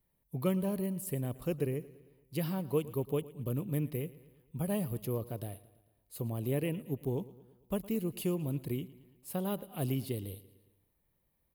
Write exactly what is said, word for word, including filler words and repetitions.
ᱩᱜᱟᱱᱰᱟ ᱨᱮᱱ ᱥᱮᱱᱟ ᱯᱷᱟᱹᱫᱽ ᱨᱮ ᱡᱟᱦᱟᱸ ᱜᱚᱡᱼᱜᱚᱯᱚᱡ ᱵᱟᱹᱱᱩᱜ ᱢᱮᱱᱛᱮ ᱵᱟᱰᱟᱭ ᱦᱚᱪᱚ ᱟᱠᱟᱫᱟᱭ ᱥᱳᱢᱟᱞᱤᱭᱟ ᱨᱮᱱ ᱩᱯᱚᱼᱯᱨᱚᱛᱤᱨᱩᱠᱷᱤᱭᱟᱹ ᱢᱚᱱᱛᱨᱤ ᱥᱟᱞᱟᱫ ᱟᱞᱤ ᱡᱮᱞᱮ ᱾